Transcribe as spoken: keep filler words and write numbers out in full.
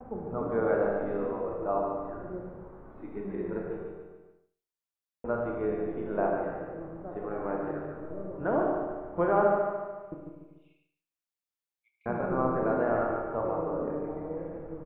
No creo que haya sido Estados Unidos, sí que tiene tres. Así que Finlandia, siempre me parece. ¿No? ¿Juega? Nueva Zelanda y ahora no está jugando.